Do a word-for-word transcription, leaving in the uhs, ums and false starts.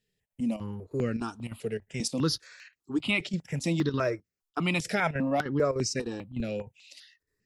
you know, who are not there for their kids. So let's, we can't keep continue to like, I mean, it's common, right? We always say that, you know,